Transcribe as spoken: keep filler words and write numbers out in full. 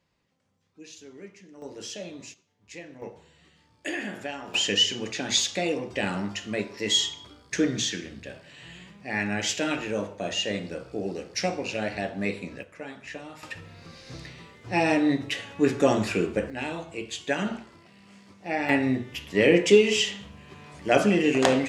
was the original, the same general valve system, which I scaled down to make this twin cylinder. And I started off by saying that all the troubles I had making the crankshaft, and we've gone through, but now it's done, and there it is, lovely little engine.